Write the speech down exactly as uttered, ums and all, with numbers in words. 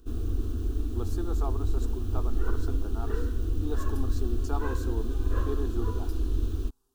Les seves obres es contaven per centenars i les comercialitzava el seu amic Pere Jordà.